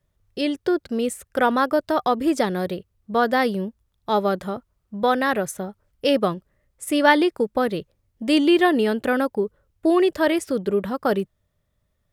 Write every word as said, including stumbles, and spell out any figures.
ଇଲତୁତ୍‌ମିଶ୍ କ୍ରମାଗତ ଅଭିଯାନରେ ବଦାୟୁଁ, ଅୱଧ, ବନାରସ ଏବଂ ସିୱାଲିକ୍ ଉପରେ ଦିଲ୍ଲୀର ନିୟନ୍ତ୍ରଣକୁ ପୁଣିଥରେ ସୁଦୃଢ଼ କରି